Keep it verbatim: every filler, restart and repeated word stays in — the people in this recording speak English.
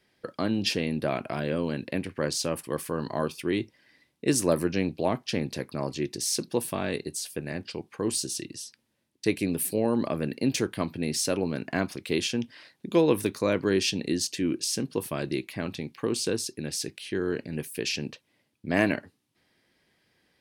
Unchained dot i o and enterprise software firm R three is leveraging blockchain technology to simplify its financial processes. Taking the form of an intercompany settlement application, the goal of the collaboration is to simplify the accounting process in a secure and efficient manner.